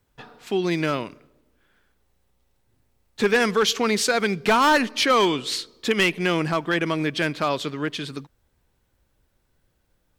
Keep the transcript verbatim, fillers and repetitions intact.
fully known. To them, verse twenty-seven, God chose to make known how great among the Gentiles are the riches of the